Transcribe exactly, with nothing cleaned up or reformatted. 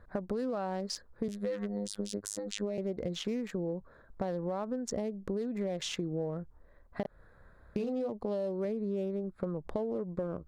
Her blue eyes, whose vividness was accentuated as usual by the robin's egg blue dress she wore, had a genial glow radiating from a polar berg.